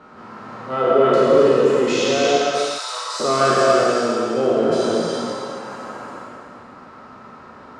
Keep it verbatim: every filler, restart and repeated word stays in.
I want to put in a few shafts, sides, and molds.